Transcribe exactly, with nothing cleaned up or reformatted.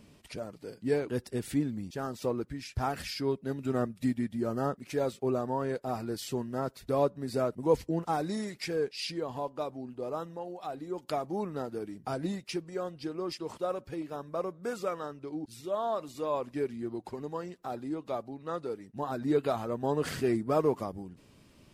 کرده. یه قطعه فیلمی چند سال پیش پخش شد، نمیدونم دیدید یا نه، یکی از علمای اهل سنت داد میزد میگفت اون علی که شیعه ها قبول دارن ما او علی رو قبول نداریم. علی که بیان جلوش دختر پیغمبر رو بزنند و او زار زار گریه بکنه ما این علی رو قبول نداریم. ما علی قهرمان خیبر رو قبول